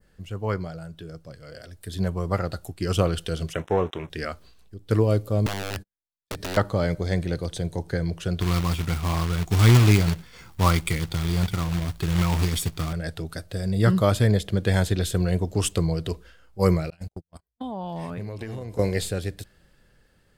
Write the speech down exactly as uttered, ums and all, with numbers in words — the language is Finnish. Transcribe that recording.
voimaeläin työpajoja. Eli sinne voi varata kukin osallistuja semmoisen puoli tuntia jutteluaikaa menee, että jakaa jonkun henkilökohtaisen kokemuksen, tulevaisuuden haaveen, kunhan ei ole liian vaikeaa tai liian traumaattinen, me ohjeistetaan aina etukäteen, niin jakaa mm. sen ja sitten me tehdään sille semmoinen niin kustomoitu voimaeläinkuva. Niin me oltiin Hongkongissa ja sitten